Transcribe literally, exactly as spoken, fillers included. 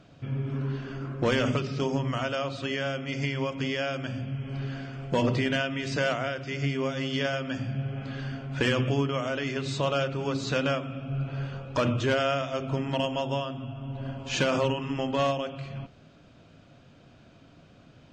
ويحثهم على صيامه وقيامه واغتنام ساعاته وأيامه، فيقول عليه الصلاة والسلام: قد جاءكم رمضان شهر مبارك